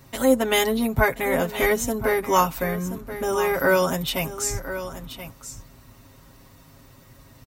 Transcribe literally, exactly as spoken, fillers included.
Currently the managing partner of Harrisonburg law firm Miller, Earl and Shanks.